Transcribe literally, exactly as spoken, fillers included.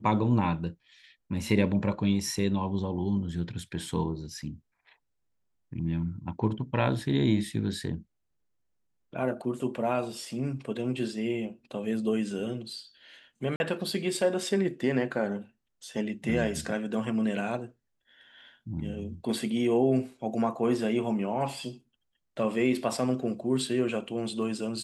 pagam nada, mas seria bom para conhecer novos alunos e outras pessoas, assim. Entendeu? A curto prazo seria isso, e você? Cara, curto prazo, sim, podemos dizer, talvez dois anos. Minha meta é conseguir sair da C L T, né, cara? C L T, a Uhum, escravidão remunerada. Eu uhum, conseguir ou alguma coisa aí, home office, talvez passar num concurso aí, eu já tô há uns dois anos